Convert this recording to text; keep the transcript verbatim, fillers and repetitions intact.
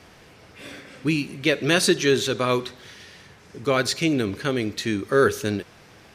We get messages about God's kingdom coming to earth, and